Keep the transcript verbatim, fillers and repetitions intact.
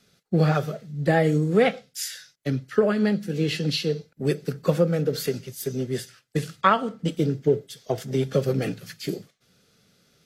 who have direct employment relationship with the government of Saint Kitts and Nevis without the input of the government of Cuba.